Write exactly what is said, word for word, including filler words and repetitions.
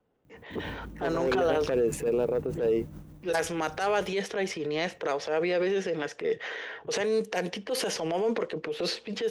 Ah, nunca las... aparecer las ratas ahí. Las mataba a diestra y siniestra, o sea, había veces en las que, o sea, ni tantito se asomaban porque pues esos pinches